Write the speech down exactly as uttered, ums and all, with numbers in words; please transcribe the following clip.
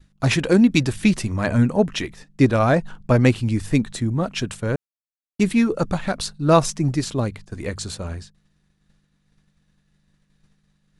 I should only be defeating my own object, did I, by making you think too much at first, give you a perhaps lasting dislike to the exercise.